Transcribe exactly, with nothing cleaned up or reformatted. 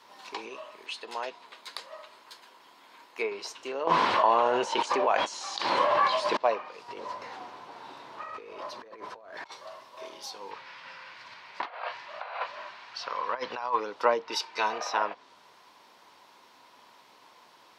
Okay, here's the mic. Okay, still on sixty watts, sixty-five I think. Okay, it's very far. Okay, so so right now we'll try to scan some